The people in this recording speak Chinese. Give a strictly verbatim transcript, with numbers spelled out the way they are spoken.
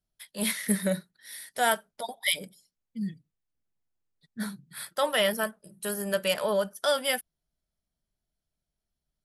对啊，东北，嗯，东北也算就是那边，我我二月